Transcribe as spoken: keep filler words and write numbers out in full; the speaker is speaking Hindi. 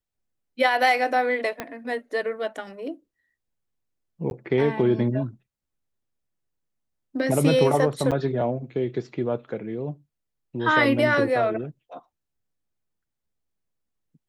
याद आएगा तो आई विल डेफिनेटली, मैं जरूर बताऊंगी। ओके, कोई एंड नहीं। बस मतलब मैं ये थोड़ा सब बहुत छोट समझ गया हूँ कि किसकी बात कर रही हो। वो हाँ, शायद आइडिया आ गया मैनिपुलेटर ही है। होगा।